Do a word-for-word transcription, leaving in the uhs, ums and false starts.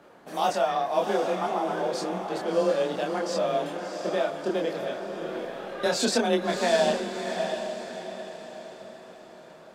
Meget til at opleve det mange, mange år siden. Det spillede i Danmark, så det bliver, det bliver virkelig fedt. Jeg synes simpelthen ikke, man kan